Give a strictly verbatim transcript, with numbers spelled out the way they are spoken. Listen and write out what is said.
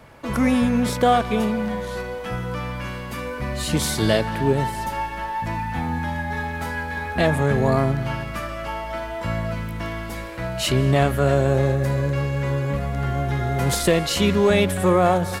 Green stockings she slept with everyone. She never said she'd wait for us.